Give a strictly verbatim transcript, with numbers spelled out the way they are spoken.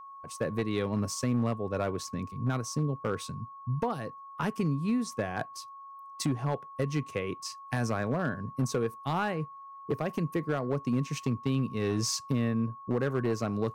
watch that video on the same level that I was thinking. Not a single person. But I can use that to help educate as I learn. And so if I if I can figure out what the interesting thing is in whatever it is I'm looking